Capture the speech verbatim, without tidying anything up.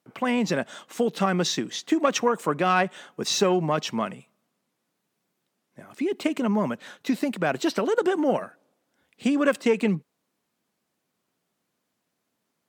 planes and a full-time masseuse. Too much work for a guy with so much money. Now, if he had taken a moment to think about it just a little bit more, he would have taken